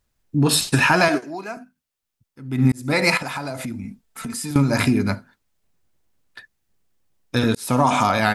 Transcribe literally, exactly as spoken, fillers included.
بص، الحلقة الأولى بالنسبة لي أحلى حلقة فيهم في السيزون الأخير ده. آه، الصراحة يعني.